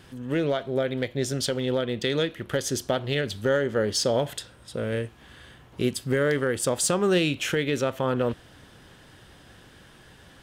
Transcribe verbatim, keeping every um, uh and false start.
really like the loading mechanism. So when you're loading a D-loop, you press this button here. It's very, very soft. So it's very, very soft. Some of the triggers I find on